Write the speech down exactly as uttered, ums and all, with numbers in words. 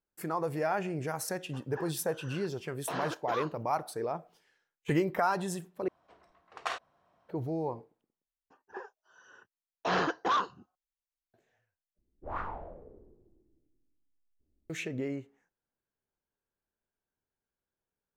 final da viagem, já sete, depois de sete dias, já tinha visto mais de quarenta barcos, sei lá. Cheguei em Cádiz e falei que eu vou... Eu cheguei...